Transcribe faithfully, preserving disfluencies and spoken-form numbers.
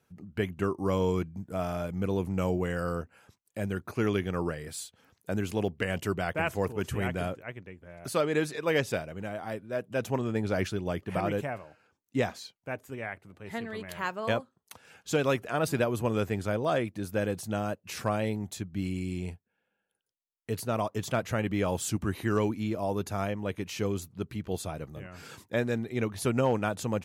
big dirt road, uh, middle of nowhere, and they're clearly going to race. And there's a little banter back that's and forth cool. between See, them. I can dig that. So I mean, it was like I said. I mean, I, I that that's one of the things I actually liked about Henry it. Henry Cavill. Yes, that's the actor that plays Henry Superman. Cavill. Yep. So like honestly, that was one of the things I liked is that it's not trying to be. It's not all, it's not trying to be all superhero-y all the time. Like it shows the people side of them. Yeah. And then, you know, so no, not so much